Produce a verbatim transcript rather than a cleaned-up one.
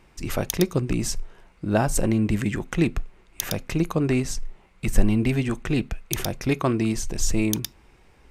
If I click on this, that's an individual clip. If I click on this, it's an individual clip. If I click on this, the same.